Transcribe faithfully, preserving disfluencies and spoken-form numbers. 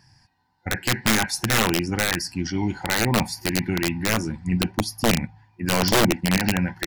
Ракетные обстрелы израильских жилых районов с территории Газы недопустимы и должны быть немедленно прекратены.